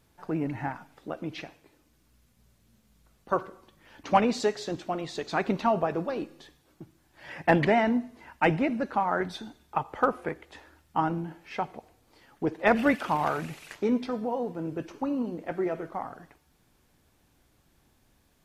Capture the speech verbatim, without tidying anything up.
exactly in half. Let me check. Perfect. twenty-six and twenty-six. I can tell by the weight. And then I give the cards a perfect unshuffle, with every card interwoven between every other card.